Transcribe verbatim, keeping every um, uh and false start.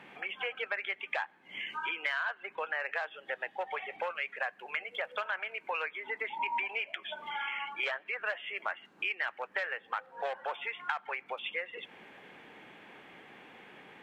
Μισθή και ευεργετικά. Είναι άδικο να εργάζονται με κόπο και πόνο οι κρατούμενοι και αυτό να μην υπολογίζεται στην ποινή τους. Η αντίδρασή μας είναι αποτέλεσμα κόπωσης από υποσχέσεις